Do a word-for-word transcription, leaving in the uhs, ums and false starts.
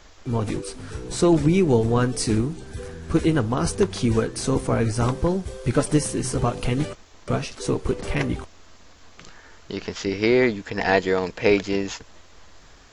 modules. So we will want to put in a master keyword. So for example, because this is about Candy Crush, so put Candy Crush. You can see here you can add your own pages